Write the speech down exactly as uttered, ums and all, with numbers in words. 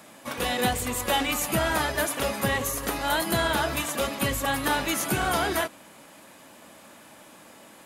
Πέρασεις, κάνεις καταστροφές, ανάβεις φωτιές, ανάβεις κι όλα.